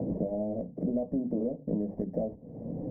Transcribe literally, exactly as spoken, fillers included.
la pintura, en este caso.